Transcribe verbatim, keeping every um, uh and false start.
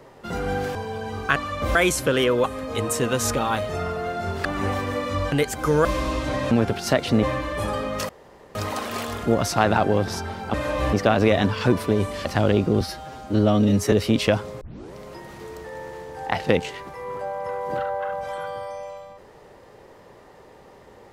and gracefully up into the sky. And it's great. With the protection, what a sight that was. These guys are getting, hopefully, tailed eagles long into the future. Epic.